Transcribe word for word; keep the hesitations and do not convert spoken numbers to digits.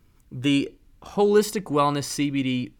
The Holistic Wellness C B D